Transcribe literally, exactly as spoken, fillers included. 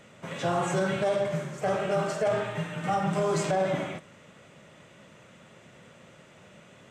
Johnson back, step, don't step, mambo step.